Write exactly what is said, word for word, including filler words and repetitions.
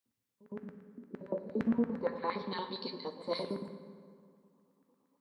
Der gleichnamigen Erzählung